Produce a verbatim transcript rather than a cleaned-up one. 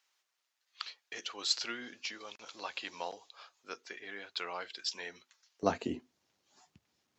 It was through Juan Lachy Mull that the area derived its name, Lachy.